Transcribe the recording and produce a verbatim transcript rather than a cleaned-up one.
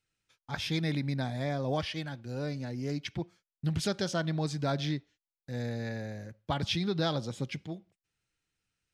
a Shayna elimina ela, ou a Shayna ganha, e aí, tipo, não precisa ter essa animosidade é, partindo delas, é só, tipo,